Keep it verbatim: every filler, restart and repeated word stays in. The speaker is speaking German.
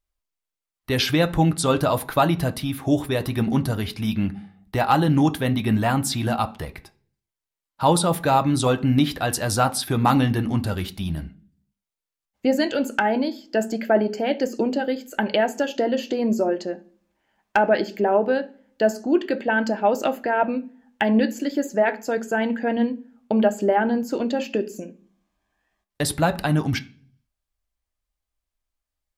Der Schwerpunkt sollte auf qualitativ hochwertigem Unterricht liegen, der alle notwendigen Lernziele abdeckt. Hausaufgaben sollten nicht als Ersatz für mangelnden Unterricht dienen. Wir sind uns einig, dass die Qualität des Unterrichts an erster Stelle stehen sollte. Aber ich glaube, dass gut geplante Hausaufgaben ein nützliches Werkzeug sein können, um das Lernen zu unterstützen. Es bleibt eine Umst-